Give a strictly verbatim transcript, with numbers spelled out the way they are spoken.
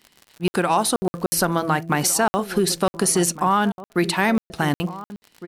You could also work with someone like myself who focuses on retirement planning